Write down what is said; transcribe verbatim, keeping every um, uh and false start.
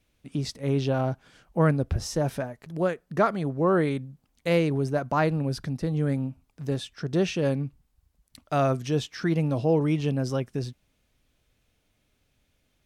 East Asia or in the Pacific. What got me worried, A, was that Biden was continuing this tradition of just treating the whole region as like this